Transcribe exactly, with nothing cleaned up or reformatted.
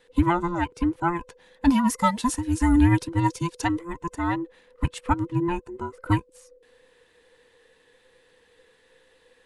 He rather liked him for it, and he was conscious of his own irritability of temper at the time, which probably made them both quits.